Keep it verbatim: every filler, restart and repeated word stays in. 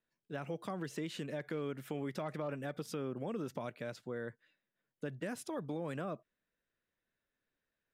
that whole conversation echoed from what we talked about in episode one of this podcast, where the Death Star blowing up